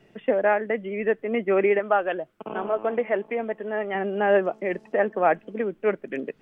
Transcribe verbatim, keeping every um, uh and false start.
പക്ഷെ ഒരാളുടെ ജീവിതത്തിന് ജോലിയുടെ ഭാഗമല്ല, നമ്മളെ കൊണ്ട് ഹെൽപ്പ് ചെയ്യാൻ പറ്റുന്ന ഞാൻ എടുത്തിട്ട് അയാൾക്ക് വാട്സാപ്പിൽ വിട്ടുകൊടുത്തിട്ടുണ്ട്.